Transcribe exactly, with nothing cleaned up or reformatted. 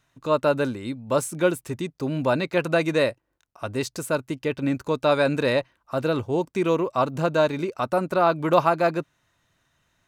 ಕೊಲ್ಕತ್ತಾದಲ್ಲಿ ಬಸ್ಗಳ್ ಸ್ಥಿತಿ ತುಂಬಾನೇ ಕೆಟ್ದಾಗಿದೆ. ಅದೆಷ್ಟ್ ಸರ್ತಿ ಕೆಟ್ ನಿಂತ್ಕೋತಾವೆ ಅಂದ್ರೆ ಅದ್ರಲ್ಲ್ ಹೋಗ್ತಿರೋರು ಅರ್ಧ ದಾರಿಲಿ ಅತಂತ್ರ ಆಗ್ಬಿಡೋ ಹಾಗಾಗತ್ತೆ.